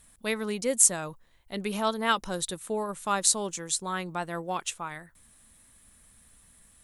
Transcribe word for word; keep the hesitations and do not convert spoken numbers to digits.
Waverley did so, and beheld an outpost of four or five soldiers lying by their watchfire.